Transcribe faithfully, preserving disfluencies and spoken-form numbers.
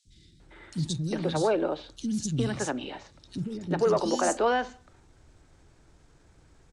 y a tus abuelos y a nuestras amigas. Las vuelvo a convocar a todas